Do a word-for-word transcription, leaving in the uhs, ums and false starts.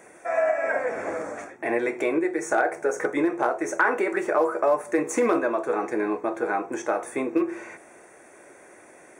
Eine Legende besagt, dass Kabinenpartys angeblich auch auf den Zimmern der Maturantinnen und Maturanten stattfinden.